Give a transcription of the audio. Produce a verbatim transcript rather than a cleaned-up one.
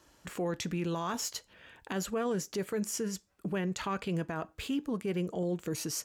for to be lost, as well as differences when talking about people getting old versus